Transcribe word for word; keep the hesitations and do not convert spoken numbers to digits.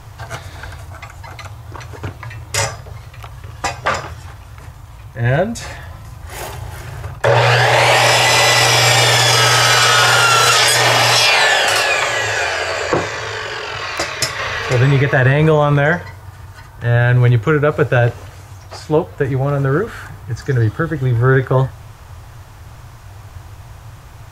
And so then you get that angle on there, and when you put it up at that slope that you want on the roof, it's going to be perfectly vertical